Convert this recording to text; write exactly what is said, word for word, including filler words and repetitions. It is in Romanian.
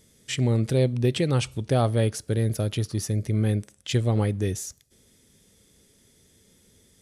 și mă întreb de ce n-aș putea avea experiența acestui sentiment ceva mai des.